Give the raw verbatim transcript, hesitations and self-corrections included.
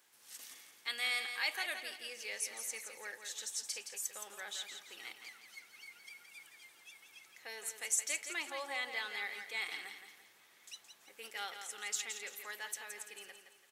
And then I thought it would be easiest, and we'll see if it works, just to take this foam brush and clean it. Because if I stick my whole hand down there again, I think I'll, because when I was trying to do it before, that's how I was getting the